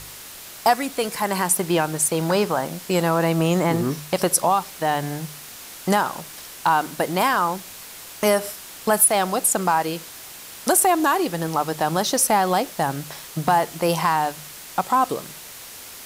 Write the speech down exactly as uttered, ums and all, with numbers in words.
everything kind of has to be on the same wavelength, you know what I mean? And mm-hmm. if it's off, then no. Um, but now, if, let's say I'm with somebody, let's say I'm not even in love with them, let's just say I like them, but they have a problem.